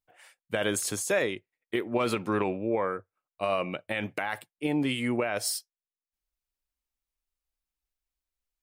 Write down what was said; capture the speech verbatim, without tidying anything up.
That is to say, it was a brutal war. Um, and back in the U S,